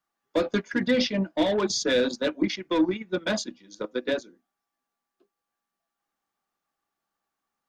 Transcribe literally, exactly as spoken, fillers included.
But the tradition always says that we should believe the messages of the desert.